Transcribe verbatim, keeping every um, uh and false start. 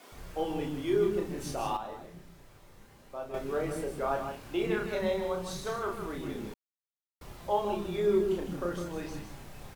Only you can decide, by the grace of God, neither can anyone serve for you. Only you can personally